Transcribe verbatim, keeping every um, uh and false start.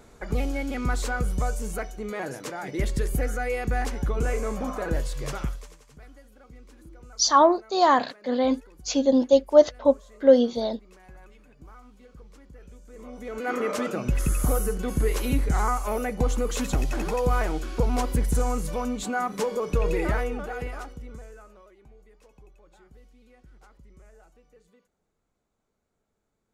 Nie, nie, nie ma szans w walce z Actimelem. Jeszcze se zajebę kolejną buteleczkę. Sawl daeargryn sydd yn digwydd pob blwyddyn. Mówią na mnie pyton, wchodzę w dupy ich, a one głośno krzyczą. Wołają pomocy, chcą dzwonić na pogotowie. Ja im daję Actimela, no i mówię po kłopocie. Wypiję Actimela, ty też wypij.